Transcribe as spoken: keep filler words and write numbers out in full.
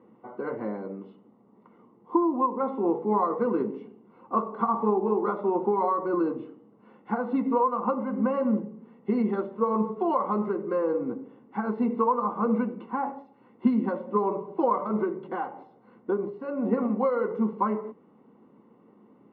their hands. Who will wrestle for our village? Akafo will wrestle for our village. Has he thrown a hundred men? He has thrown four hundred men. Has he thrown a hundred cats? He has thrown four hundred cats. Then send him word to fight